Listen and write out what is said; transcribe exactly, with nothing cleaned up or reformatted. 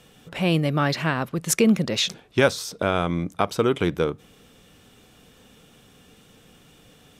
pain they might have with the skin condition. Yes, um, absolutely. The